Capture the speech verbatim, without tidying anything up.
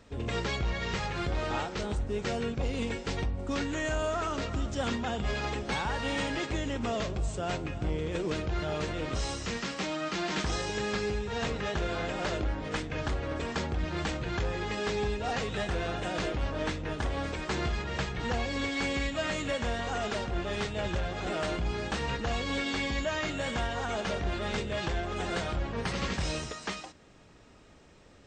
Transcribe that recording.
عطست قلبي كل يوم تجمل عادين كلمة وصانتي والتولد لا لا لا لا لا لا